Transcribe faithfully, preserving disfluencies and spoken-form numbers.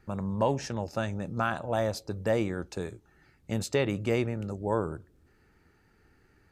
an emotional thing that might last a day or two. Instead, he gave him the Word.